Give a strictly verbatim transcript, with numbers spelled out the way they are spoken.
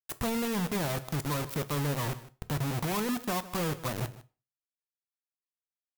Screaming embarrassed his lordship a little, but he bore himself bravely.